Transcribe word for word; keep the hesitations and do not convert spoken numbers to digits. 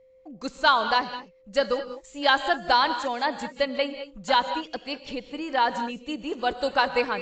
ਗੁੱਸਾ ਆਉਂਦਾ ਹੈ ਜਦੋਂ ਸਿਆਸਤਦਾਨ ਚੋਣਾਂ ਜਿੱਤਣ ਲਈ ਜਾਤੀ ਅਤੇ ਖੇਤਰੀ ਰਾਜਨੀਤੀ ਦੀ ਵਰਤੋਂ ਕਰਦੇ ਹਨ।